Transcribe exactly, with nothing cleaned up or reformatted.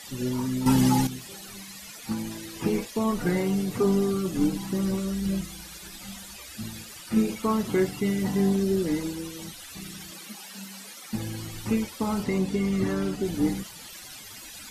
Keep on praying for wisdom. Keep on searching to the end. Keep on thinking of the good.